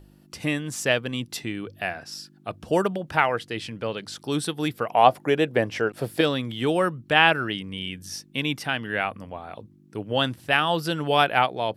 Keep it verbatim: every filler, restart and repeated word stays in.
ten seventy-two S, a portable power station built exclusively for off-grid adventure, fulfilling your battery needs anytime you're out in the wild. The one thousand watt Outlaw